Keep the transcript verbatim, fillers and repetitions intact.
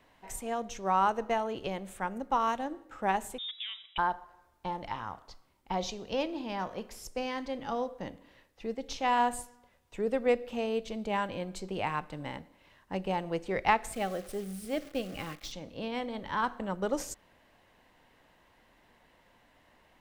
Exhale, draw the belly in from the bottom, press up and out. As you inhale, expand and open through the chest, through the rib cage, and down into the abdomen. Again, with your exhale, it's a zipping action, in and up and a little.